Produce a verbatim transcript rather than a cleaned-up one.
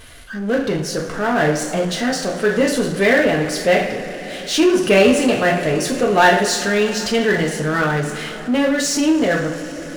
I looked in surprise at Chastel, for this was very unexpected. She was gazing at my face with the light of a strange tenderness in her eyes, never seen there before.